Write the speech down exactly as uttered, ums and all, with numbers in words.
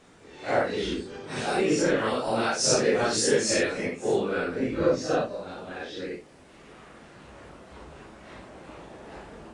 apparently, I think he's on, on that subject. I just didn't say anything for them. He got himself on that one actually.